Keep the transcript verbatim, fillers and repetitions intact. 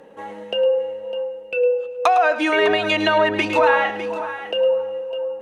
Oh, if you lemon, you know it be quiet.